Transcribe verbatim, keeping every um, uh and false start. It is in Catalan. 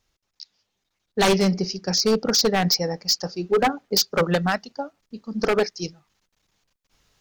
La identificació i procedència d'aquesta figura és problemàtica i controvertida.